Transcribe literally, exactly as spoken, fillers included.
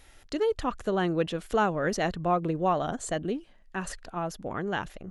"Do they talk the language of flowers at Boggley Wollah, Sedley?" asked Osborne, laughing.